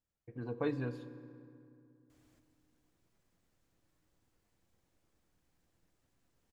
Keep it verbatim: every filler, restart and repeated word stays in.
A empresa faz isso.